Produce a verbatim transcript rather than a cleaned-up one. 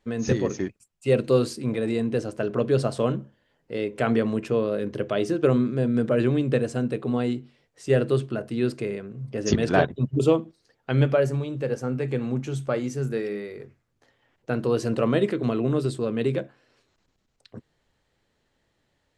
Mente Sí, porque sí. ciertos ingredientes, hasta el propio sazón, eh, cambia mucho entre países, pero me, me pareció muy interesante cómo hay ciertos platillos que, que se mezclan. Similares. Incluso a mí me parece muy interesante que en muchos países de tanto de Centroamérica como algunos de Sudamérica,